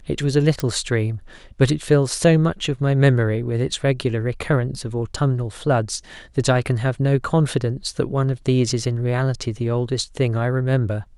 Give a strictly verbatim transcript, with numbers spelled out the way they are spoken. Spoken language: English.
It was a little stream, but it fills so much of my memory with its regular recurrence of autumnal floods that I can have no confidence that one of these is in reality the oldest thing I remember.